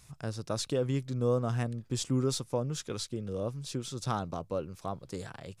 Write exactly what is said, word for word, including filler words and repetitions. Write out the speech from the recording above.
Altså, der sker virkelig noget, når han beslutter sig for, at nu skal der ske noget offensivt, så tager han bare bolden frem, og det er ikke